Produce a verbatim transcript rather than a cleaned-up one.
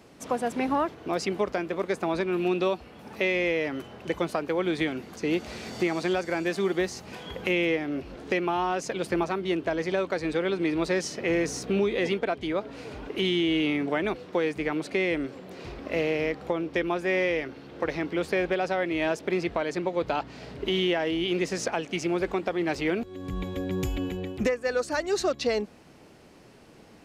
¿Cosas mejor? No, es importante porque estamos en un mundo eh, de constante evolución, ¿sí? Digamos en las grandes urbes, eh, temas, los temas ambientales y la educación sobre los mismos es, es, muy, es imperativa y bueno, pues digamos que eh, con temas de... Por ejemplo, usted ve las avenidas principales en Bogotá y hay índices altísimos de contaminación. Desde los años ochenta,